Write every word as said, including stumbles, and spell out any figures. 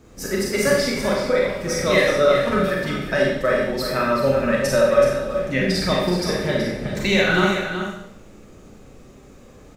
So it's, it's actually quite quick. This car's got the one hundred fifty-eight brake horsepower, one point eight turbo. Yeah. You just can't fault it, can you? Yeah, and I, and I